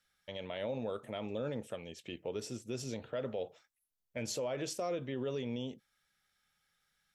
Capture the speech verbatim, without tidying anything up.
in my own work, and I'm learning from these people. This is, this is incredible. And so I just thought it'd be really neat